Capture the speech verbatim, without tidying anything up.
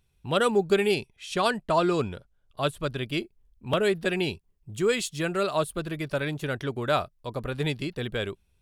మరో ముగ్గురిని షాన్ టాలోన్ ఆసుపత్రికి, మరో ఇద్దరిని జూయిష్ జనరల్ ఆసుపత్రికి తరలించినట్లు కూడా ఒక ప్రతినిధి తెలిపారు.